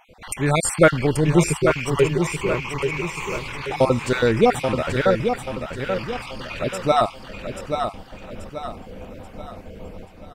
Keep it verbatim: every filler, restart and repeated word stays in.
Wie heißt es beim Boot und Bus? Und äh, ja, von daher, ja, von daher, ja, von daher, ganz klar, ganz klar, ganz klar.